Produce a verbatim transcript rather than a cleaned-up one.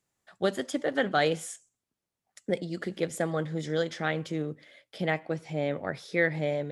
What's a tip of advice that you could give someone who's really trying to connect with him or hear him